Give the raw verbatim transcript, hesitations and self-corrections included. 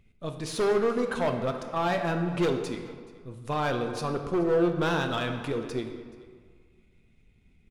Of disorderly conduct I am guilty. Of violence on a poor old man I am guilty.